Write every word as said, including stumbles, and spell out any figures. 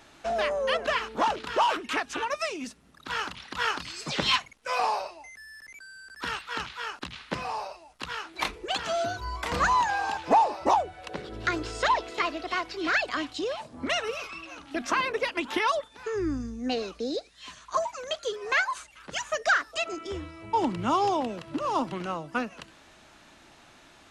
Catch one of these! I'm so excited about tonight, aren't you? Minnie, you're trying to get me killed? Hmm, maybe. Oh, Mickey Mouse, you forgot, didn't you? Oh, no. No, no. I...